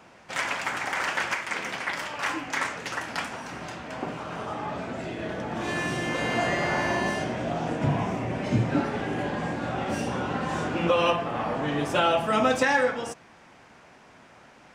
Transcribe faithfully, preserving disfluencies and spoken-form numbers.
The power is out from a terrible